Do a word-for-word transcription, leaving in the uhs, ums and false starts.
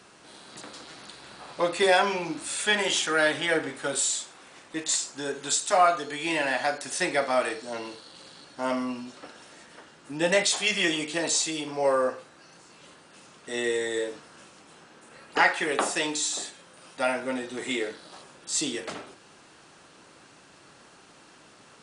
Okay, I'm finished right here because it's the, the start, the beginning, I had to think about it. And um, in the next video you can see more uh, accurate things that I'm going to do here. See ya.